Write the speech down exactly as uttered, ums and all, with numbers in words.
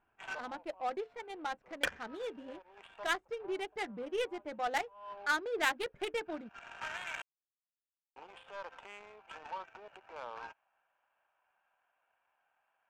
আমাকে অডিশনের মাঝখানে থামিয়ে দিয়ে কাস্টিং ডিরেক্টর বেরিয়ে যেতে বলায় আমি রাগে ফেটে পড়ি।